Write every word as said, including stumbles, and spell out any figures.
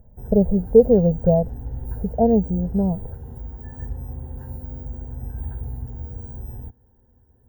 But if his vigor was dead, his energy was not.